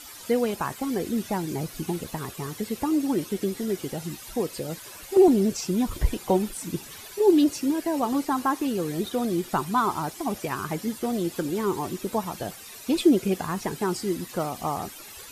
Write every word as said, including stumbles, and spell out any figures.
所以我也把这样的印象来提供给大家，就是当如果你最近真的觉得很挫折，莫名其妙被攻击，莫名其妙在网络上发现有人说你仿冒啊、造假，还是说你怎么样哦，一些不好的，也许你可以把它想象是一个呃